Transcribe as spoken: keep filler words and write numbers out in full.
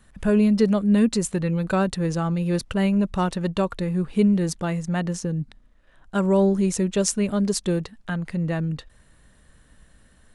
Napoleon did not notice that in regard to his army he was playing the part of a doctor who hinders by his medicine, a role he so justly understood and condemned.